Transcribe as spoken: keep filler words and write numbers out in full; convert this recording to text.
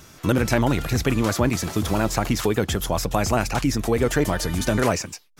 Limited time only. Participating U S Wendy's includes one ounce Takis Fuego chips while supplies last. Takis and Fuego trademarks are used under license.